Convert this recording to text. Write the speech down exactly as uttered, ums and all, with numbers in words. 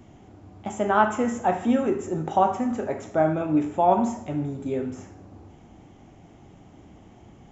as an artist I feel it's important to experiment with forms and mediums